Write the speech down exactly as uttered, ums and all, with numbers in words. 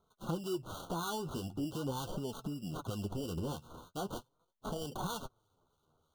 one hundred thousand international students come to Canada. Now, that's fantastic.